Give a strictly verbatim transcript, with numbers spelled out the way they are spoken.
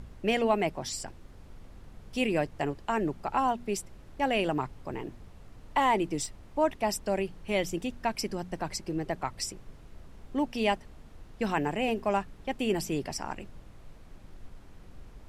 Melua Mekossa. Kirjoittanut Annukka Ahlqvist ja Leila Makkonen. Äänitys Podcastori Helsinki kaksituhattakaksikymmentäkaksi. Lukijat Johanna Reenkola ja Tiina Siikasaari.